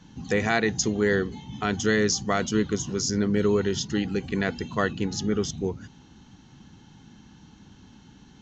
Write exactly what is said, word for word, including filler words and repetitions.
They had it to where Andres Rodriguez was in the middle of the street looking at the Clark Kings Middle School.